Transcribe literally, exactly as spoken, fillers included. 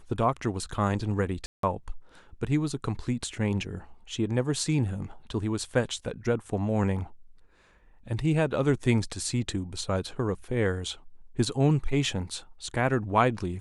The doctor was kind and ready to help, but he was a complete stranger. She had never seen him till he was fetched that dreadful morning. And he had other things to see to besides her affairs. His own patients, scattered widely